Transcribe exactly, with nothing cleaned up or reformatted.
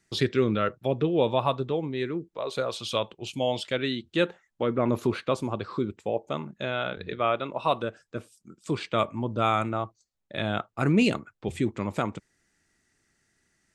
sitter och undrar, vad då? Vad hade de i Europa? Alltså, alltså så att Osmanska riket var ju bland de första som hade skjutvapen eh, i världen och hade den f- första moderna eh, armén på fjorton- och femton